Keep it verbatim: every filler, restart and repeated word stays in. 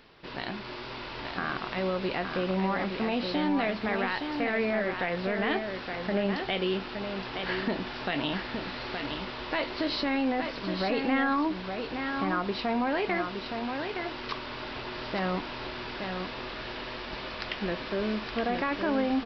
Uh, I will be updating uh, more be information. Updating more There's my information. rat terrier, or Dryzerna. Her name's Eddie. Her name's Eddie. It's funny. It's funny. But just sharing this just right sharing now. This right now. And I'll be showing more later. And I'll be showing more later. So, so this is what this I got going.